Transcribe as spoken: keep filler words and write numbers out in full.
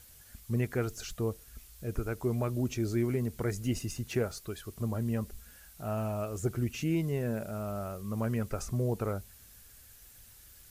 Мне кажется, что это такое могучее заявление про здесь и сейчас, то есть вот на момент а, заключения, а, на момент осмотра.